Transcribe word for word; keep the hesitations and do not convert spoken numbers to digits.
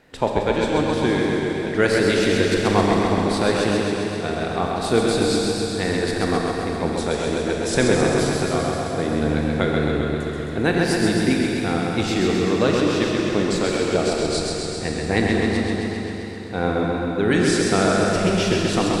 topic. I just want to address an issue that's come up in conversation uh, after services and has come up in conversation at the seminars that I've been uh, co-running. And that is the big um, issue of the relationship between social justice and evangelism. Um, there is uh, a tension sometimes